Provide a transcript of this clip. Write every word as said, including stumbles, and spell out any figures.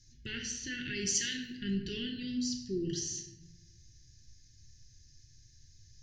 Passa ai San Antonio Spurs.